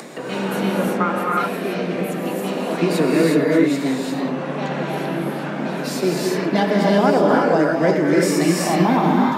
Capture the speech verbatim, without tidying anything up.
into the process of these are very, very interesting. Now, there's a lot of work like Gregory Saint Simon.